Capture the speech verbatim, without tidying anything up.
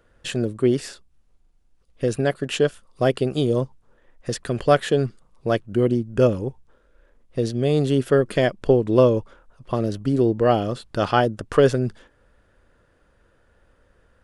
of grease, his neckerchief like an eel, his complexion like dirty dough, his mangy fur cap pulled low upon his beetle brows to hide the prison